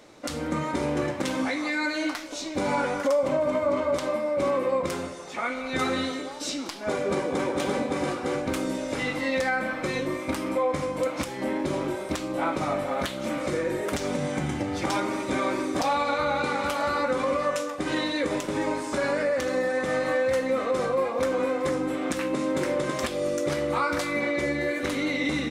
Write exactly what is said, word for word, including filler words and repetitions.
작년이 지나고 작년이 지나도 지지 않는 벚꽃을 담아주세요. 작년 바로 피워주세요. 하늘이